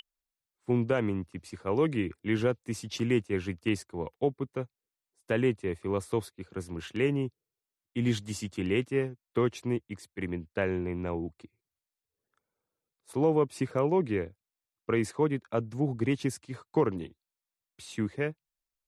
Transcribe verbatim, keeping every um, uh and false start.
В фундаменте психологии лежат тысячелетия житейского опыта, столетия философских размышлений и лишь десятилетия точной экспериментальной науки. Слово «психология» происходит от двух греческих корней «псюхе»